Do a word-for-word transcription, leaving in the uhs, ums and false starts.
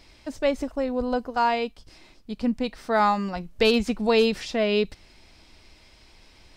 This basically would look like. You can pick from like basic wave shape.